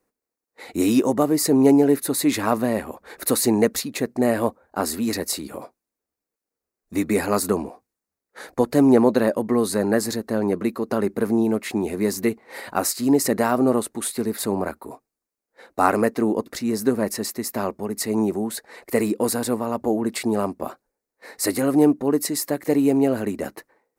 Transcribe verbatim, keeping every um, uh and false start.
Její obavy se měnily v cosi žhavého, v cosi nepříčetného a zvířecího. Vyběhla z domu. Po temně modré obloze nezřetelně blikotaly první noční hvězdy a stíny se dávno rozpustily v soumraku. Pár metrů od příjezdové cesty stál policejní vůz, který ozařovala pouliční lampa. Seděl v něm policista, který je měl hlídat.